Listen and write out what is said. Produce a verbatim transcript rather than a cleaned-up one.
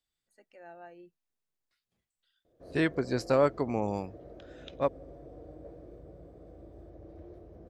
se quedaba ahí. Sí, pues ya estaba como...